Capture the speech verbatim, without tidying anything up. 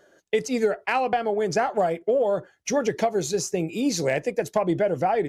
it's either Alabama wins outright or Georgia covers this thing easily. I think that's probably better value to